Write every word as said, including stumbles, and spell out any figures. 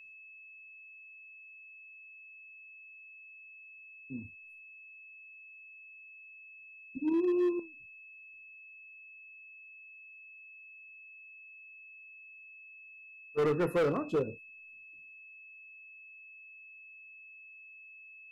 Mm. ¿Pero qué fue de noche?